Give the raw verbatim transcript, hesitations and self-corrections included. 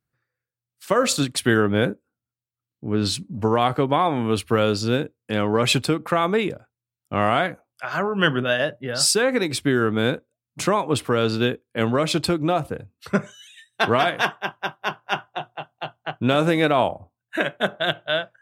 First experiment was Barack Obama was president and Russia took Crimea. All right. I remember that. Yeah. Second experiment, Trump was president and Russia took nothing. Right? Nothing at all.